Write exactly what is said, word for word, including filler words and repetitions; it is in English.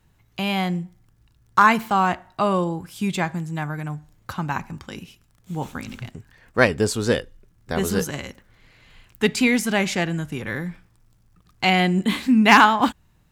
And I thought, oh, Hugh Jackman's never going to come back and play Wolverine again. Right. This was it. That this was, was it. it. The tears that I shed in the theater. And now